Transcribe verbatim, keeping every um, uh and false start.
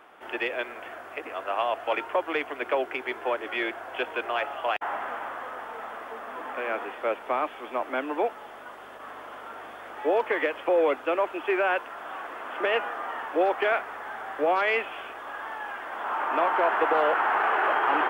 Did it and hit it on the half volley. Probably from the goalkeeping point of view, just a nice height. As his first pass was not memorable. Walker gets forward. Don't often see that. Smith, Walker, Wise, knocked off the ball.